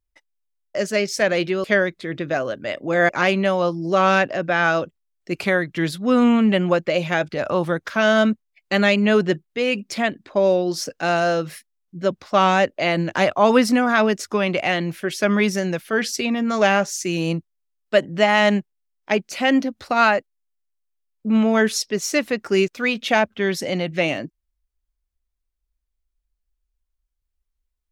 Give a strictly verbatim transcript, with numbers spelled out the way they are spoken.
As I said, I do character development where I know a lot about the character's wound and what they have to overcome. And I know the big tent poles of the plot, and I always know how it's going to end. For some reason, the first scene and the last scene. But then I tend to plot more specifically three chapters in advance.